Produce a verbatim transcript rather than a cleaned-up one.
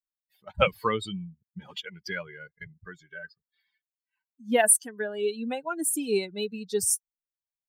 uh, frozen male genitalia in Percy Jackson. Yes, Kimberly, you may want to see it. Maybe just